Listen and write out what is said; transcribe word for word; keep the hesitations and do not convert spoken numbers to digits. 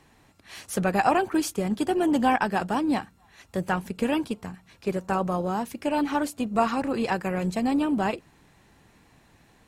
Sebagai orang Kristian, kita mendengar agak banyak tentang fikiran kita. Kita tahu bahawa fikiran harus dibaharui agar rancangan yang baik